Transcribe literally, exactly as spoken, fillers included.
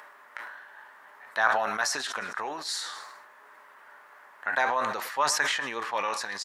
Tap on Message Controls. Now tap on the first section, your followers and